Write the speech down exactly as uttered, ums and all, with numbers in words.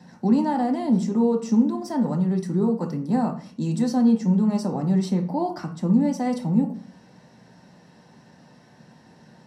우리나라는 주로 중동산 원유를 들여오거든요. 이 유주선이 중동에서 원유를 싣고 각 정유회사의 정유